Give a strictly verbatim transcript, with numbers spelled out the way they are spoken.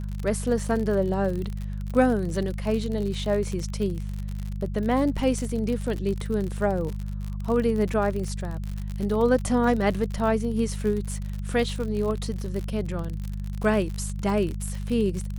restless under the load, groans and occasionally shows his teeth, but the man paces indifferently to and fro, holding the driving strap, and all the time advertising his fruits fresh from the orchards of the Kedron: grapes, dates, figs,